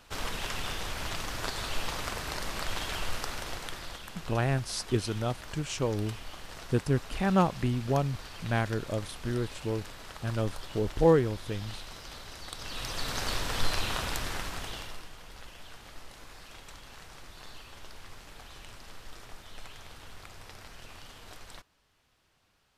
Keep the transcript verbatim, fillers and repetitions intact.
Glance is enough to show that there cannot be one matter of spiritual and of corporeal things.